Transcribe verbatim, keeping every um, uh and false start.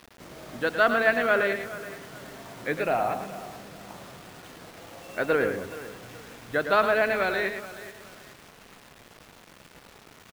जद्दा में रहने वाले इधर आ इधर जद्दा में रहने वाले